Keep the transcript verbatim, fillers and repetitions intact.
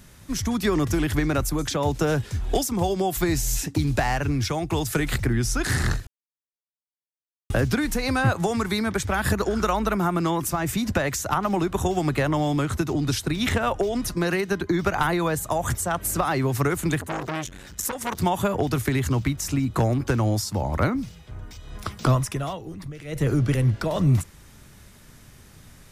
Im Studio natürlich, wie wir auch zugeschaltet, aus dem Homeoffice in Bern. Jean-Claude Frick, grüß dich. Äh, drei Themen, die wir wie immer besprechen. Unter anderem haben wir noch zwei Feedbacks auch noch mal bekommen, die wir gerne noch mal möchten unterstreichen. Und wir reden über i O S achtzehn Punkt zwei, das veröffentlicht worden ist. Sofort machen oder vielleicht noch ein bisschen Contenance wahren. Ganz genau. Und wir reden über einen ganz